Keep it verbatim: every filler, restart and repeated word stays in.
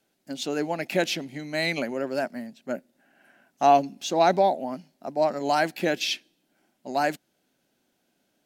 And so they want to catch them humanely, whatever that means. But um, so I bought one. I bought a live catch, a live